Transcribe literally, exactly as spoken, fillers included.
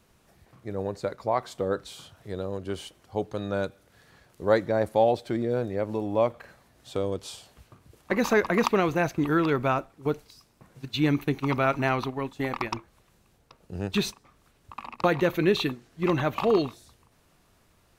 you know, once that clock starts, you know, just hoping that the right guy falls to you and you have a little luck. So it's. I guess I, I guess when I was asking you earlier about what's the G M thinking about now as a world champion, mm-hmm. just by definition, you don't have holes